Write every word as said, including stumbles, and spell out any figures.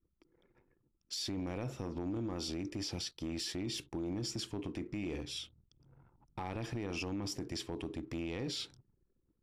Σήμερα θα δούμε μαζί τις ασκήσεις που είναι στις φωτοτυπίες. Άρα χρειαζόμαστε τις φωτοτυπίες